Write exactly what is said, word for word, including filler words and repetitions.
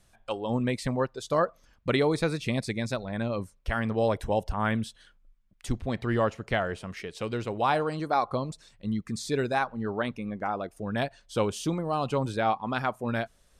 alone makes him worth the start. But he always has a chance against Atlanta of carrying the ball like twelve times, two point three yards per carry or some shit. So there's a wide range of outcomes, and you consider that when you're ranking a guy like Fournette. So assuming Ronald Jones is out, I'm going to have Fournette